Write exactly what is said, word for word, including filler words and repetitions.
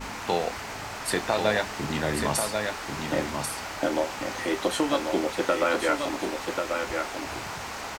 と世田谷区になります。世田谷区になります。あの、えっと小学校も世田谷であるかも、世田谷であるかも。